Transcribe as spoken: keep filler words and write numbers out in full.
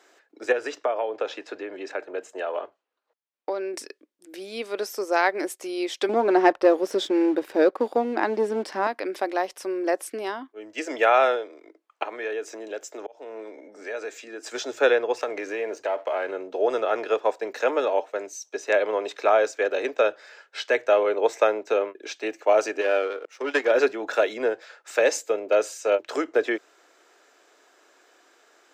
sehr sichtbarer Unterschied zu dem, wie es halt im letzten Jahr war. Und wie würdest du sagen, ist die Stimmung innerhalb der russischen Bevölkerung an diesem Tag im Vergleich zum letzten Jahr? In diesem Jahr haben wir jetzt in den letzten Wochen sehr, sehr viele Zwischenfälle in Russland gesehen. Es gab einen Drohnenangriff auf den Kreml, auch wenn es bisher immer noch nicht klar ist, wer dahinter steckt. Aber in Russland äh, steht quasi der Schuldige, also die Ukraine, fest. Und das äh, trübt natürlich